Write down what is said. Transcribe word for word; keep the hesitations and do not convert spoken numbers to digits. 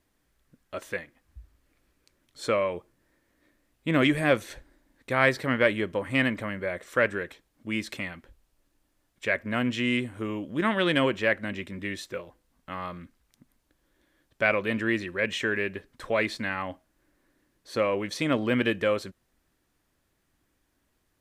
a thing. So, you know, you have guys coming back. You have Bohannon coming back, Frederick, Wieskamp, Jack Nunge, who we don't really know what Jack Nunge can do still. Um, battled injuries. He redshirted twice now. So we've seen a limited dose of